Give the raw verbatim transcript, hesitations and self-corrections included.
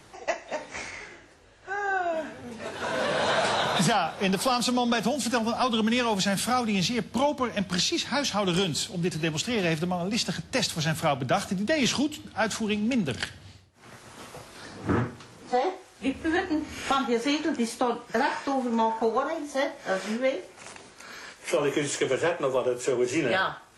Ja, in De Vlaamse Man bij het hond vertelt een oudere meneer over zijn vrouw die een zeer proper en precies huishouden runt. Om dit te demonstreren heeft de man een listige test voor zijn vrouw bedacht. Het idee is goed, de uitvoering minder. Zeg, die punten van je zetel die staan recht over mijn gehoorings, hè, als u weet. Zal ik eens verzetten of wat het zo zien? Ja.